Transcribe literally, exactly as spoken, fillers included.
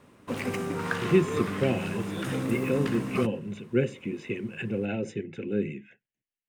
To his surprise, the elder Johns rescues him and allows him to leave.